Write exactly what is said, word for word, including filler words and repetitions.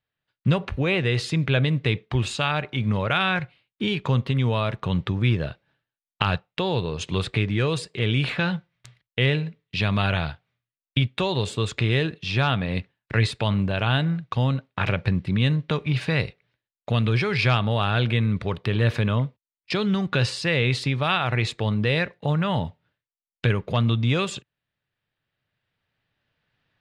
No puedes simplemente pulsar ignorar y continuar con tu vida. A todos los que Dios elija, Él llamará. Y todos los que Él llame responderán con arrepentimiento y fe. Cuando yo llamo a alguien por teléfono, yo nunca sé si va a responder o no. Pero cuando Dios